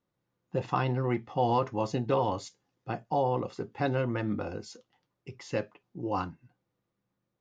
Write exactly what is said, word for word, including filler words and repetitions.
The final report was endorsed by all of the panel members except one.